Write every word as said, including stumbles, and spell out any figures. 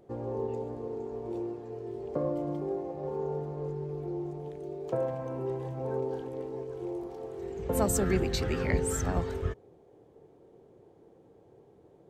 It's also really chilly here, so